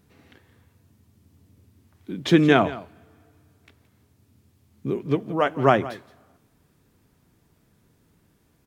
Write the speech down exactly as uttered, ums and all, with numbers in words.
To know. The, the, right, right.